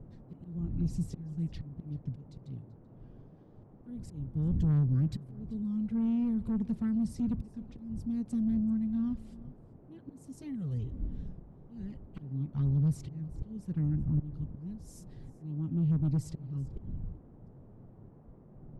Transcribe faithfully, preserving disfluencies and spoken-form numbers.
that you aren't necessarily chomping at the bit to do. For example, do I want to fold the laundry or go to the pharmacy to pick up John's meds on my morning off? Not necessarily. But I want all of us to have clothes that aren't wrinkled mess, and I want my hubby to stay healthy.